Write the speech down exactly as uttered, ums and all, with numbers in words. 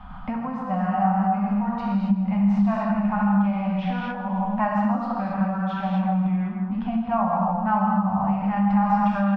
It was then that Louis the fourteenth, instead of becoming gay and cheerful, as most good village gentlemen do, became dull, melancholy, and taciturn.